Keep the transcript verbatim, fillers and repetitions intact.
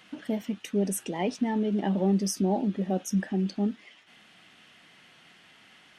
Präfektur des gleichnamigen Arrondissements und gehört zum Kanton